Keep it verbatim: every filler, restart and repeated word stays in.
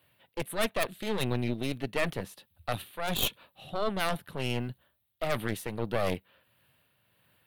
It's like that feeling when you leave the dentist, a fresh, whole mouth clean every single day.